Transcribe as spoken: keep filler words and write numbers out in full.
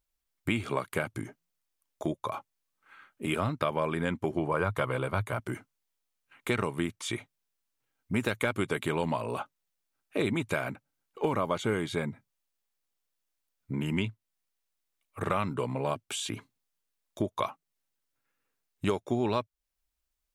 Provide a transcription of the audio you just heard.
Pihlakäpy. Kuka? Ihan tavallinen puhuva ja kävelevä käpy. Kerro vitsi. Mitä käpy teki lomalla? Ei mitään. Orava söi sen. Nimi? Random lapsi. Kuka? Joku lapsi.